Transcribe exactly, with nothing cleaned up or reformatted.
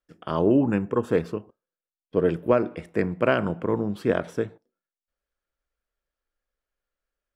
aún en proceso, sobre el cual es temprano pronunciarse,